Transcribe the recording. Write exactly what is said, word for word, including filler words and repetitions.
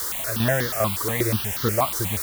an area of great interest for lots of different